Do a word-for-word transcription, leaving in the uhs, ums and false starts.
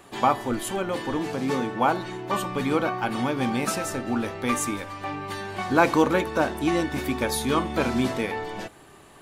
bajo el suelo por un periodo igual o superior a nueve meses según la especie. La correcta identificación permite